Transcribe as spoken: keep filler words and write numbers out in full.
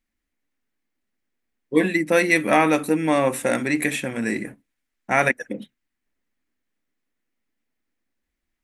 قول لي طيب، أعلى قمة في أمريكا الشمالية، أعلى جبل.